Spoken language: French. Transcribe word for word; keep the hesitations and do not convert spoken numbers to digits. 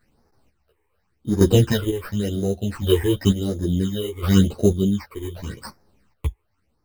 Il est internationalement considéré comme l'un des meilleurs Rheintroveniste de jeunesse.